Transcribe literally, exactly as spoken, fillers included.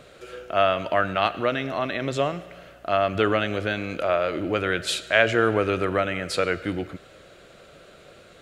um, are not running on Amazon. Um, they're running within, uh, whether it's Azure, whether they're running inside of Google.